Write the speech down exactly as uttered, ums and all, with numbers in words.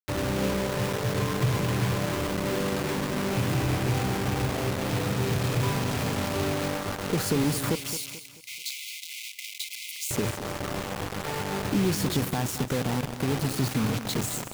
Você me esforçou. E isso te faz superar todos os limites.